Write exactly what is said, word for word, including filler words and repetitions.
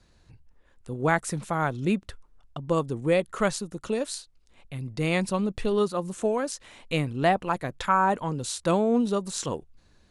The waxen fire leaped above the red crest of the cliffs and danced on the pillars of the forest and lapped like a tide on the stones of the slope.